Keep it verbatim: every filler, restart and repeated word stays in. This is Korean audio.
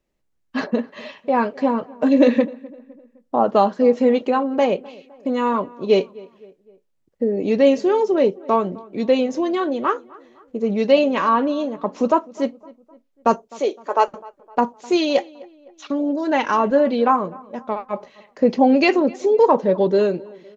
그냥, 그냥, 맞아. 되게 재밌긴 한데, 그냥 이게 그 유대인 수용소에 있던 유대인 소년이랑 이제 유대인이 아닌 약간 부잣집 나치, 그러니까 나, 나치 장군의 아들이랑 약간 그 경계에서 친구가 되거든.